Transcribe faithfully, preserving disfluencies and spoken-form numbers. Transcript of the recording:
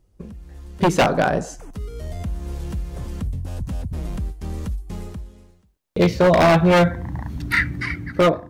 Peace out, guys. Are you still on here? Bro.